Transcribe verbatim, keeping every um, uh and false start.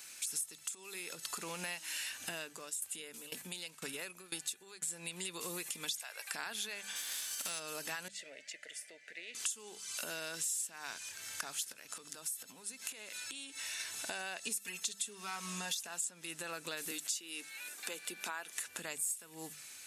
Što ste čuli od Krune, gost je Miljenko Jergović, uvek zanimljivo, uvek ima šta da kaže. Lagano ćemo ići kroz tu priču sa, kao što rekao, dosta muzike i ispričat ću vam šta sam videla gledajući Peti park predstavu